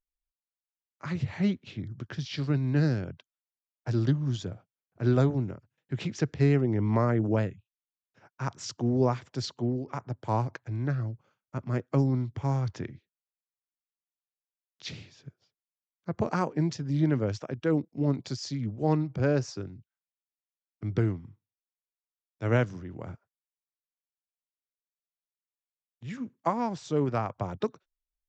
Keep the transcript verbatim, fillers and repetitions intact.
I hate you because you're a nerd, a loser, a loner who keeps appearing in my way. At school, after school, at the park, and now at my own party. Jesus. I put out into the universe that I don't want to see one person, and boom, they're everywhere. You are so that bad. Look,